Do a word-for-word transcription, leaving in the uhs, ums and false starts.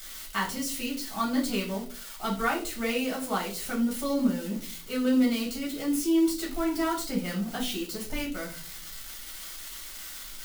At his feet, on the table, a bright ray of light from the full moon illuminated and seemed to point out to him a sheet of paper.